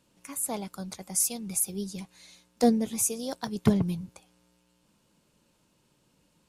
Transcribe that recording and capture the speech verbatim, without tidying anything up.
Casa La Contratación de Sevilla, donde residió habitualmente.